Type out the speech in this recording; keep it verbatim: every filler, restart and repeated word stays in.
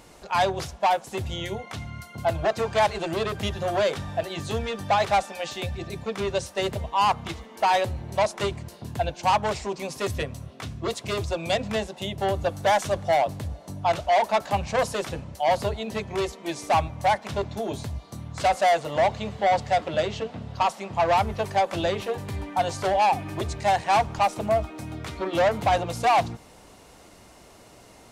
I W five C P U, and what you get is a really digital way. And Izumi die-casting machine is equipped with a state-of-the-art diagnostic and troubleshooting system, which gives the maintenance people the best support. And Orca control system also integrates with some practical tools, such as locking force calculation, casting parameter calculation, and so on, which can help customers to learn by themselves.